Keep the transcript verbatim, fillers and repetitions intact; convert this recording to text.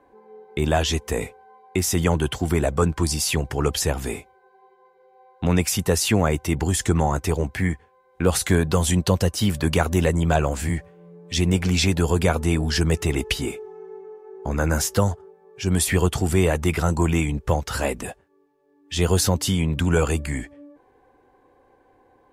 Et là j'étais, essayant de trouver la bonne position pour l'observer. Mon excitation a été brusquement interrompue lorsque, dans une tentative de garder l'animal en vue, j'ai négligé de regarder où je mettais les pieds. En un instant, je me suis retrouvé à dégringoler une pente raide. J'ai ressenti une douleur aiguë.